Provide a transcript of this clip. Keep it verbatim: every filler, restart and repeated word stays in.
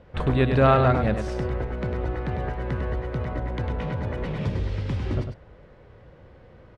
Patrouilliert da lang jetzt.